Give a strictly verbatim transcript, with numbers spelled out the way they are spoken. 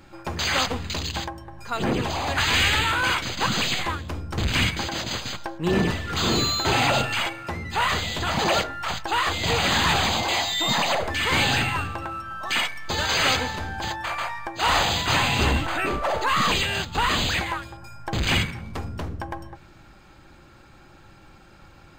見えない。